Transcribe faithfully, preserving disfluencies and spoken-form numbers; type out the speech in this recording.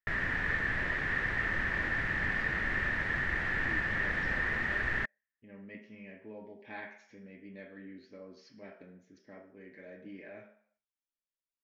You know, making a global pact to maybe never use those weapons is probably a good idea.